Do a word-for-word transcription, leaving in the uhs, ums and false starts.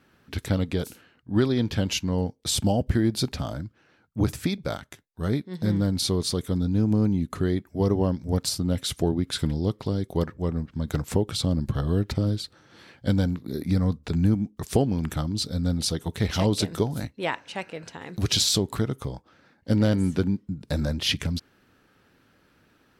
to kind of get really intentional, small periods of time with feedback, right? Mm-hmm. And then so it's like on the new moon, you create what do I, what's the next four weeks going to look like? What what am I going to focus on and prioritize? And then, you know, the new full moon comes, and then it's like, okay, check how's in. it going? Yeah, check-in time. Which is so critical. And yes. then the and then she comes.